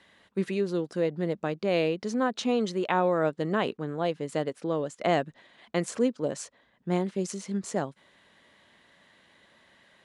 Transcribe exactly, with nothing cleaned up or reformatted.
Refusal to admit it by day does not change the hour of the night when life is at its lowest ebb, and sleepless, man faces himself.